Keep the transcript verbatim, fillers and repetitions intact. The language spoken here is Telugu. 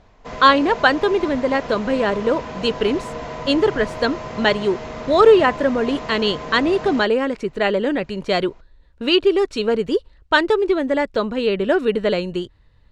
ఆయన పంతొమ్మిది వందల తొంభై ఆరులో ది ప్రిన్స్, ఇంద్రప్రస్థం మరియు ఓరు యాత్రమొళి అనే అనేక మలయాళ చిత్రాలలో నటించారు, వీటిలో చివరిది పంతొమ్మిది వందల తొంభై ఏడులో విడుదలైంది.